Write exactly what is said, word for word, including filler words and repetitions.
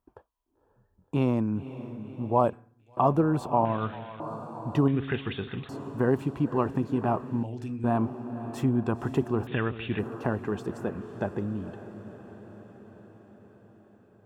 in what others are doing with CRISPR systems. Very few people are thinking about molding them to the particular therapeutic characteristics that, that they need.